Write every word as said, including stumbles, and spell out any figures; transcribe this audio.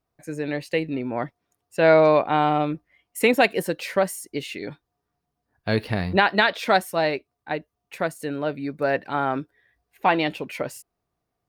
taxes in their state anymore. So, um, seems like it's a trust issue. Okay. Not not trust like I trust and love you, but um, financial trust.